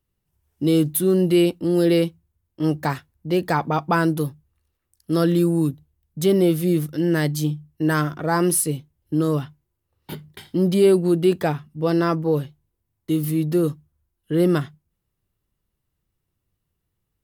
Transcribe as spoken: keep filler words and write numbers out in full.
n'etu ndị nwere nka dịka Kpakpando, Nollywood, Genevieve Nnaji na Ramsey Nouah. Ndị egwu dịka Burna Boy, Davido, Rema